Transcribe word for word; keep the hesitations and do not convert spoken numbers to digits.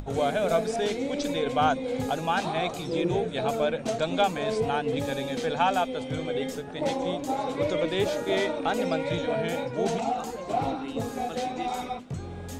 हुआ है और अब से कुछ देर बाद अनुमान है कि ये लोग यहाँ पर गंगा में स्नान भी करेंगे। फिलहाल आप तस्वीरों में देख सकते हैं कि उत्तर प्रदेश के अन्य मंत्री जो हैं वो भी